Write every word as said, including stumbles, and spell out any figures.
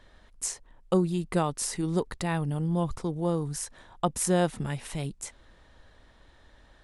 O ye gods who look down on mortal woes, observe my fate.